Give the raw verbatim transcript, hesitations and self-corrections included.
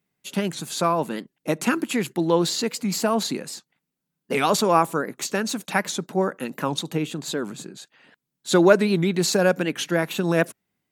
tanks of solvent at temperatures below sixty Celsius. They also offer extensive tech support and consultation services. So whether you need to set up an extraction lab